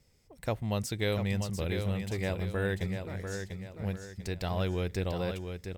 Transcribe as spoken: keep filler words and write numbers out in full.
A couple months ago, couple me and some buddies went to Gatlinburg and, and went, did Dollywood, did all that.